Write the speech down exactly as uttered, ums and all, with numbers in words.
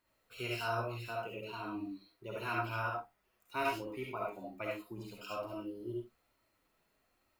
โอเคครับโอเคครับเดี๋ยวไปทำเดี๋ยวไปทำครับถ้าสมมติพี่ปล่อยผมไปคุยกับเขาตอนนี้